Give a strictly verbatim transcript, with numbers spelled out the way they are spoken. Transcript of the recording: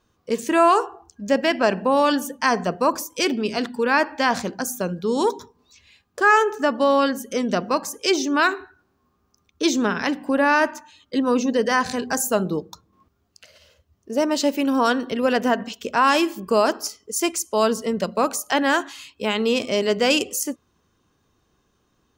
throw the paper balls at the box. ارمي الكرات داخل الصندوق. count the balls in the box. اجمع اجمع الكرات الموجودة داخل الصندوق. زي ما شايفين هون الولد هذا بحكي I've got six balls in the box. أنا يعني لدي ست